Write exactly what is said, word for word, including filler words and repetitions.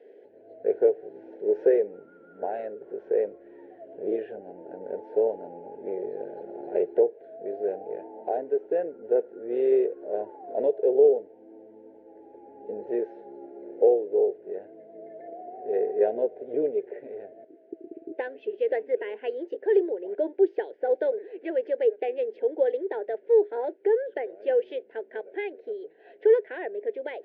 They have the same mind, the same vision, and, and, and so on. And we, uh, I talked with them. Yeah, I understand that we uh, are not alone in this old world. Yeah, we are not unique. Yeah. 当时这段自白还引起克里姆林宫不小骚动，认为这位担任穷国领导的富豪根本就是 Tokopaki。除了卡尔梅克之外，